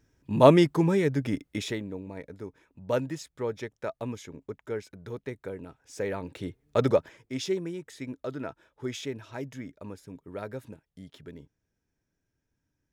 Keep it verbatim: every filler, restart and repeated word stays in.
ꯃꯃꯤ ꯀꯨꯝꯍꯩ ꯑꯗꯨꯒꯤ ꯏꯁꯩ ꯅꯣꯡꯃꯥꯏ ꯑꯗꯨ ꯕꯟꯗꯤꯁ ꯄ꯭ꯔꯣꯖꯦꯛꯇ ꯑꯃꯁꯨꯡ ꯎꯠꯀꯔꯁ ꯙꯣꯇꯦꯀꯔꯅ ꯁꯩꯔꯥꯡꯈꯤ꯫ ꯑꯗꯨꯒ ꯏꯁꯩ ꯃꯌꯦꯛꯁꯤꯡ ꯑꯗꯨꯅ ꯍꯨꯁꯦꯟ ꯍꯥꯏꯗ꯭ꯔꯤ ꯑꯃꯁꯨꯡ ꯔꯥꯘꯕꯅ ꯏꯈꯤꯕꯅꯤ꯫